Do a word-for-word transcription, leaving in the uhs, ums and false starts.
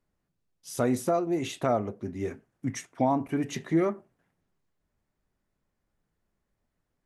sayısal ve eşit ağırlıklı diye üç puan türü çıkıyor.